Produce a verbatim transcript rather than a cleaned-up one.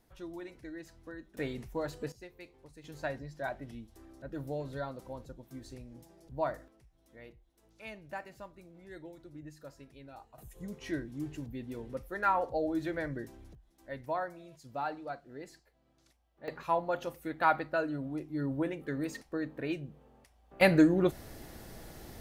you're willing to risk per trade for a specific position sizing strategy that revolves around the concept of using V A R, right? And that is something we are going to be discussing in a, a future YouTube video. But for now, always remember, right? V A R means value at risk, right? How much of your capital you're, you're willing to risk per trade. And the rule of